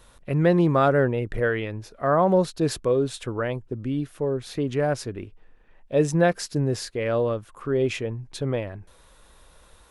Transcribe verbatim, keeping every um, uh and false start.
and many modern apiarians are almost disposed to rank the bee for sagacity as next in the scale of creation to man.